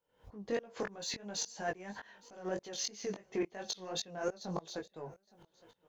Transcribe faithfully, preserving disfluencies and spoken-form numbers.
Conté la formació necessària per a l'exercici d'activitats relacionades amb el sector.